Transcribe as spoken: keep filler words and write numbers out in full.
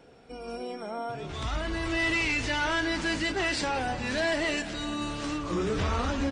मेरी जान तुझ पे शाद रहे तू।